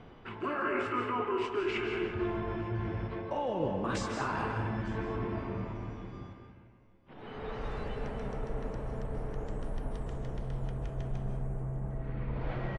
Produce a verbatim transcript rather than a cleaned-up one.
Where is the number station? All must die.